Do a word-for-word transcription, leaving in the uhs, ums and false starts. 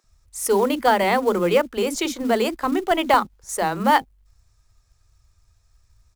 சோனிக்காரன் ஒரு வழியா play station விலைய கம்மி பண்ணிட்டான். செம்ம.